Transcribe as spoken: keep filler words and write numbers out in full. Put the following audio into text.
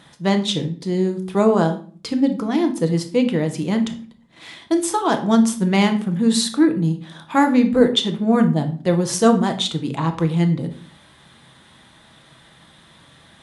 ventured to throw a timid glance at his figure as he entered, and saw at once the man from whose scrutiny Harvey Birch had warned them there was so much to be apprehended.